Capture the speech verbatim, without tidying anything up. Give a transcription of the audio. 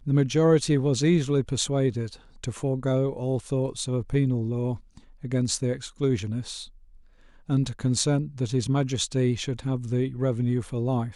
The majority was easily persuaded to forego all thoughts of a penal law against the exclusionists, and to consent that His Majesty should have the revenue for life.